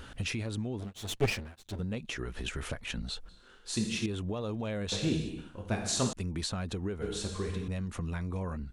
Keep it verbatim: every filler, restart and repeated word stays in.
and she has more than a suspicion as to the nature of his reflections, since she is well aware as he of that something besides a river separating them from Llangorren.